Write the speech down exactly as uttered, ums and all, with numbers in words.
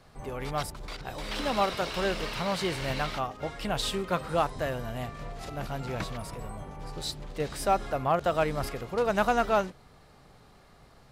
ております。はい、大きな丸太取れると楽しいですね。なんか大きな収穫があったようなね、そんな感じがしますけども。そして腐った丸太がありますけど、これがなかなか